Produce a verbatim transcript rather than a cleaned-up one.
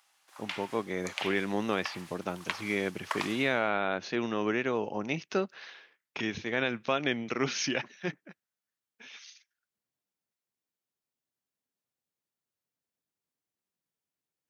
un poco que descubrir el mundo es importante. Así que preferiría ser un obrero honesto que se gana el pan en Rusia.